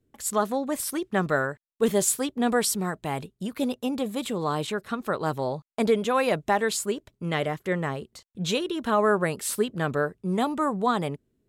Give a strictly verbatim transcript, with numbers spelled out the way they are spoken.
Next level with Sleep Number. With a Sleep Number smart bed, you can individualize your comfort level and enjoy a better sleep night after night. J D Power ranks Sleep Number number one in